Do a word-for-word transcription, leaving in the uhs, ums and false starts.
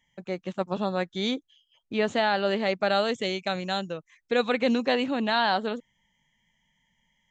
¿qué, qué está pasando aquí? Y o sea, lo dejé ahí parado y seguí caminando. Pero porque nunca dijo nada, solo